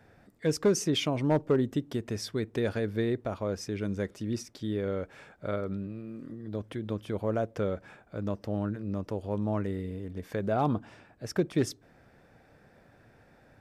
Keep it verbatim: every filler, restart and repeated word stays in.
Est-ce que ces changements politiques qui étaient souhaités, rêvés par euh, ces jeunes activistes qui, euh, euh, dont, tu, dont tu relates euh, dans, ton, dans ton roman Les, les faits d'armes, est-ce que tu espères